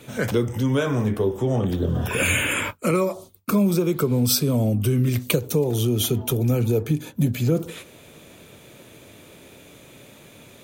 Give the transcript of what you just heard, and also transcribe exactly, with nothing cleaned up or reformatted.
Donc nous-mêmes, on n'est pas au courant, évidemment. Quoi. Alors, quand vous avez commencé en deux mille quatorze ce tournage de la, du pilote,